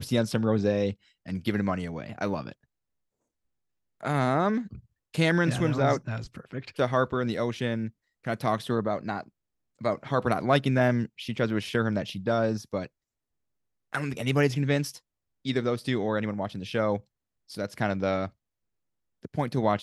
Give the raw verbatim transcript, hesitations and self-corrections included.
on some rosé and giving money away. I love it. Um, Cameron yeah, swims that was, out. That was perfect. To Harper in the ocean. Kind of talks to her about not about Harper not liking them. She tries to assure him that she does, but I don't think anybody's convinced, either of those two or anyone watching the show. So that's kind of the the point to watch